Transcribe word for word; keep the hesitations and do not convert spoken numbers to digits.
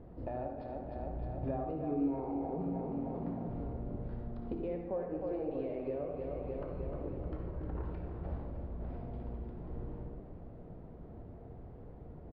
at Valley View Mall, the airport in San Diego.